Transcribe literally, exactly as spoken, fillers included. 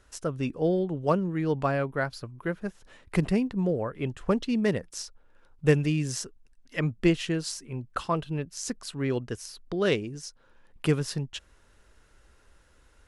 of the old one-reel biographs of Griffith contained more in twenty minutes than these ambitious, incontinent six-reel displays give us in